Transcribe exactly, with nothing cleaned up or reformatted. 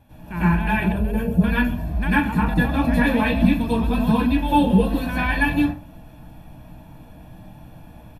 การได้ทั้งนั้นเพราะนั้นนักขับจะต้องใช้ไหวพริบกดคอนโทรลนิ้วโป้งหัวมือซ้ายและนิ้ว